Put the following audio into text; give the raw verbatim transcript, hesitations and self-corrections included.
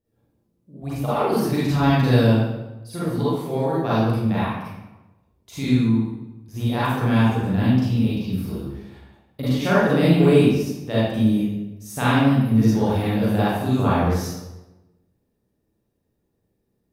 We thought it was a good time to sort of look forward by looking back to the aftermath of the nineteen eighteen flu, and to chart the many ways that the silent, invisible hand of that flu virus